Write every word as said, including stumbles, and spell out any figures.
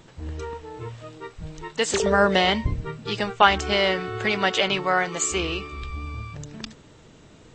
This is Merman. You can find him pretty much anywhere in the sea.